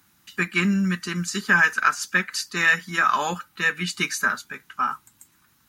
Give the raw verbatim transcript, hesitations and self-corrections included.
Ich beginne mit dem Sicherheitsaspekt, der hier auch der wichtigste Aspekt war.